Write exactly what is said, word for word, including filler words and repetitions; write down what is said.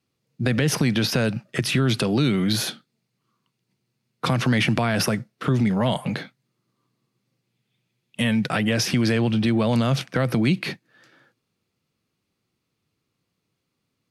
they basically just said, it's yours to lose. Confirmation bias, like, prove me wrong. And I guess he was able to do well enough throughout the week.